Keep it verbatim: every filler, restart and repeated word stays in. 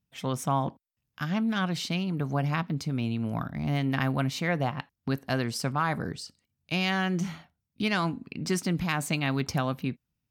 sexual assault, I'm not ashamed of what happened to me anymore. And I want to share that with other survivors. And, you know, just in passing, I would tell a few